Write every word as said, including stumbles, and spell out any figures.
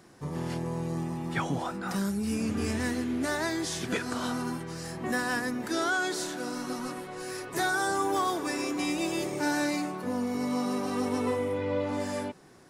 有我呢，你别怕。难割舍，但我为你爱过。